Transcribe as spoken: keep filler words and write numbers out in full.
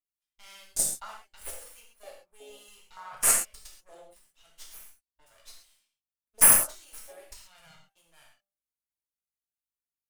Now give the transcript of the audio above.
And um, I sort of think that we are expected to roll with the punches of it. Misogyny is very tied up in that